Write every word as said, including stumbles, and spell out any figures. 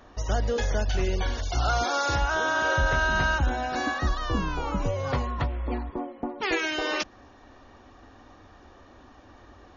Sadosa clean. Ah.